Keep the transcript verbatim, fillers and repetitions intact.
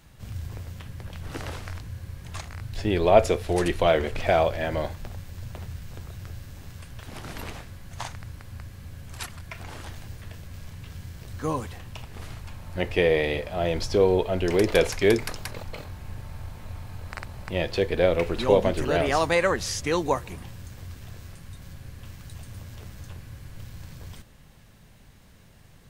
See, lots of forty-five cal ammo. Good. Okay, I am still underweight. That's good. Yeah, check it out. Over twelve hundred rounds. The elevator is still working.